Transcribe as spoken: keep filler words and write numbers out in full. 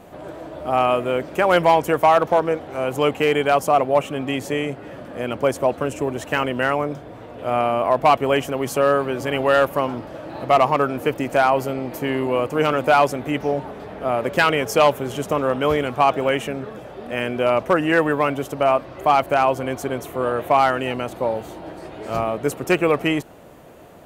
Uh, the Kentland Volunteer Fire Department uh, is located outside of Washington, D C in a place called Prince George's County, Maryland. Uh, our population that we serve is anywhere from about one hundred fifty thousand to uh, three hundred thousand people. Uh, the county itself is just under a million in population, and uh, per year we run just about five thousand incidents for fire and E M S calls. Uh, this particular piece